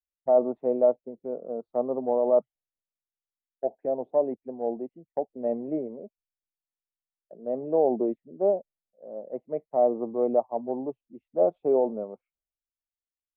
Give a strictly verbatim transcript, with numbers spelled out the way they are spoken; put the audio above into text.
tarzı şeyler çünkü e, sanırım oralar okyanusal iklim olduğu için çok nemliymiş. Nemli olduğu için de e, ekmek tarzı böyle hamurlu işler şey olmuyormuş.